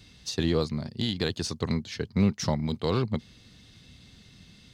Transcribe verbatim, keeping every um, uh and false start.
серьезно. И игроки Сатурна отвечают, ну что, мы тоже, мы